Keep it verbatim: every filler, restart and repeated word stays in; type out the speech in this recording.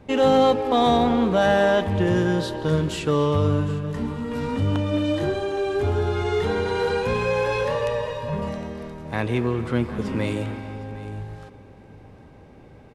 Upon that distant shore, and he will drink with me